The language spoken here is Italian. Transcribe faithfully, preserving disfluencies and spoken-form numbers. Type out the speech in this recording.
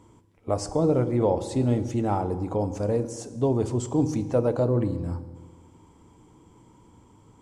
La squadra arrivò sino in finale di Conference, dove fu sconfitta da Carolina.